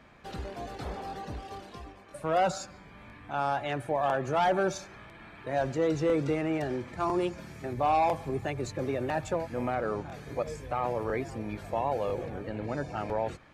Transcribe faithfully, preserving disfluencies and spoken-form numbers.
For us uh, and for our drivers, to have J J, Denny, and Tony involved, we think it's going to be a natural. No matter what style of racing you follow, in the wintertime, we're all